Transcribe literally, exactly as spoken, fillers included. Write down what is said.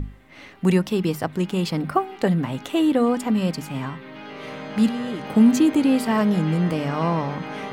무료 케이비에스 애플리케이션 콩 또는 마이케이로 참여해 주세요. 미리 공지드릴 사항이 있는데요.